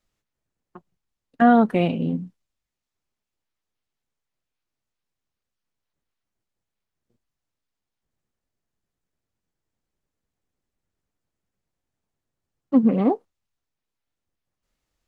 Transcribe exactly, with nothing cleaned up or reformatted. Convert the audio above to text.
Ok. Ujú.